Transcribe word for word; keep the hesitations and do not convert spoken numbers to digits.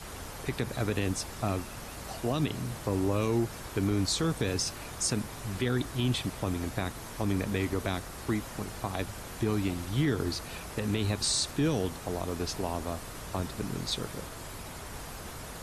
picked up evidence of plumbing below the moon's surface, some very ancient plumbing, in fact, plumbing that may go back three point five billion years, that may have spilled a lot of this lava onto the moon's surface.